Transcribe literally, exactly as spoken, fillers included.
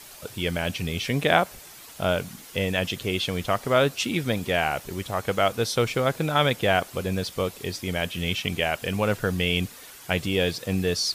the imagination gap. Uh, in education, we talk about achievement gap. We talk about the socioeconomic gap. But in this book is the imagination gap. And one of her main ideas in this